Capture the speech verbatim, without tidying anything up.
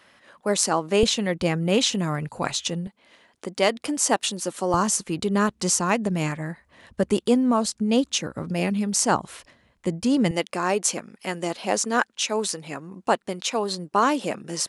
Where salvation or damnation are in question, the dead conceptions of philosophy do not decide the matter, but the inmost nature of man himself, the demon that guides him and that has not chosen him, but been chosen by him as